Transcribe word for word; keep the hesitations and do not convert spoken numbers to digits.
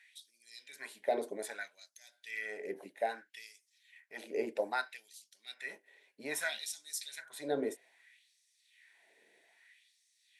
ingredientes mexicanos como es el aguacate, el picante, el, el tomate o el jitomate, y esa, esa mezcla, esa cocina mezcla